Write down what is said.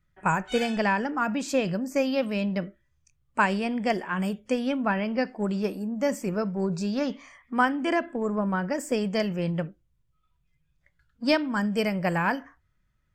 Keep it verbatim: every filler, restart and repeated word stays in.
பாத்திரங்களாலும் அபிஷேகம் செய்ய வேண்டும். பயன்கள் அனைத்தையும் வழங்கக்கூடிய இந்த சிவபூஜையை மந்திரபூர்வமாக செய்தல் வேண்டும். எம் மந்திரங்களால்